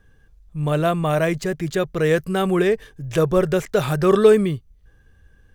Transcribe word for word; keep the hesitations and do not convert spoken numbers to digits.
मला मारायच्या तिच्या प्रयत्नामुळे जबरदस्त हादरलोय मी.